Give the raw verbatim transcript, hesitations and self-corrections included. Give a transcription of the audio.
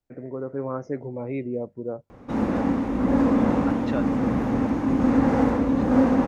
तुमको तो फिर वहां से घुमा ही दिया पूरा। अच्छा।